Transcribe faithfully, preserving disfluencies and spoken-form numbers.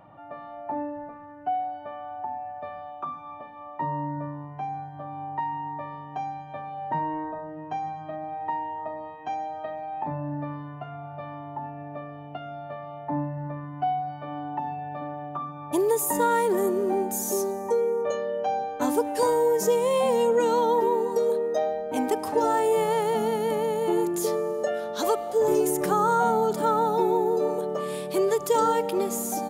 In the silence of a cozy room, in the quiet of a place called home, in the darkness